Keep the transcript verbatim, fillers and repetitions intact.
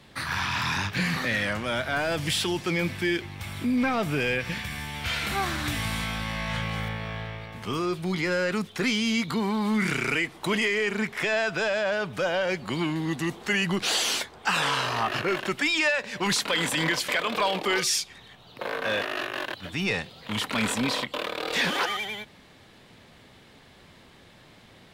Ah, é absolutamente nada. Debulhar o trigo, recolher cada bago do trigo. Ah, Titia, os pãezinhos ficaram prontos. Uh, Titia, os pãezinhos...